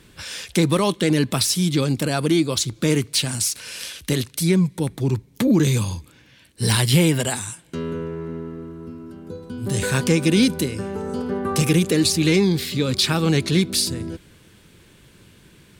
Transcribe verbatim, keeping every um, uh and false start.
Que brote en el pasillo entre abrigos y perchas del tiempo purpúreo la hiedra. Deja que grite, que grite el silencio echado en eclipse.